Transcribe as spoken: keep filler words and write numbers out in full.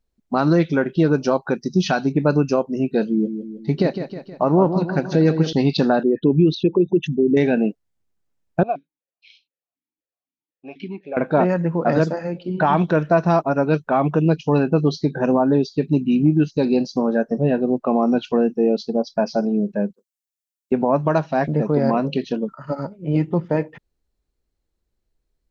मान लो एक लड़की अगर जॉब करती थी, शादी के बाद वो जॉब नहीं कर रही है, ठीक है, और वो अपना खर्चा या कुछ नहीं चला रही है, तो भी उससे कोई कुछ बोलेगा नहीं, है ना। लेकिन एक लड़का अरे यार देखो अगर ऐसा है कि काम करता था और अगर काम करना छोड़ देता, तो उसके घर वाले, उसकी अपनी बीवी भी उसके अगेंस्ट में हो जाते हैं भाई, अगर वो कमाना छोड़ देते या उसके पास पैसा नहीं होता है तो। ये बहुत बड़ा फैक्ट है, देखो तो यार, मान के चलो। हाँ ये तो फैक्ट